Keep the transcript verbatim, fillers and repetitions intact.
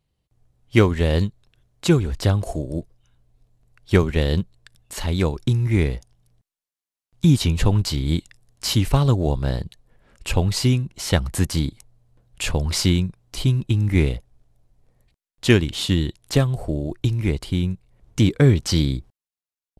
有人就有江湖，有人才有音乐。疫情冲击启发了我们重新想自己，重新听音乐。这里是江湖音乐厅第二季，